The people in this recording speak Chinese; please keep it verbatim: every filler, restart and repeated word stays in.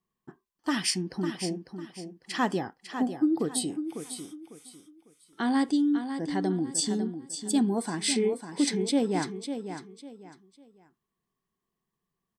大声痛哭，差点差点昏过去。阿拉丁和他的母亲见魔法师哭成这样，